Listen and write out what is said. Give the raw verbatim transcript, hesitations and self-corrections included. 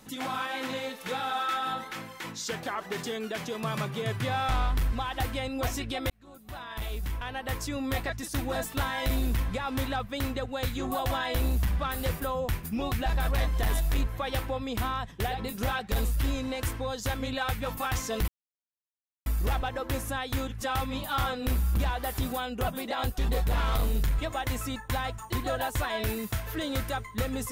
Wine it, girl. Shake up the thing that your mama gave ya. Mad again when she gave me good vibe. Another tune make her to Westline. Got me loving the way you are wine. Pan the flow, move like a red tie. Speed fire for me heart like the dragon. Skin exposure, me love your fashion. Rubber dub inside you, tell me on. Girl that you want, drop it down to the ground. Your body sit like the dollar sign. Fling it up, let me see.